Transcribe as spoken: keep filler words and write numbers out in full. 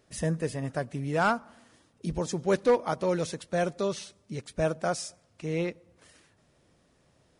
presentes en esta actividad y, por supuesto, a todos los expertos y expertas que